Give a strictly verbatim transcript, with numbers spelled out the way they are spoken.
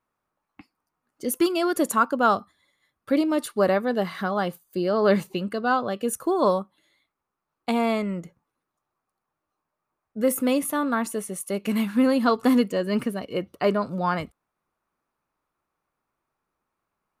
just being able to talk about pretty much whatever the hell I feel or think about, like, is cool. And this may sound narcissistic, and I really hope that it doesn't, because I it, I don't want it